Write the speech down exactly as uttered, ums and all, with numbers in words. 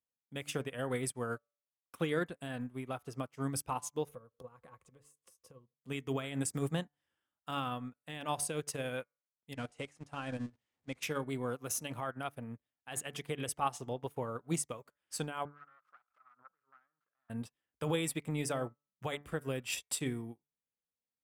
make sure the airways were cleared, and we left as much room as possible for Black activists to lead the way in this movement, um, and also to, you know, take some time and make sure we were listening hard enough and as educated as possible before we spoke. So now we're going to reflect on what we learned and the ways we can use our white privilege to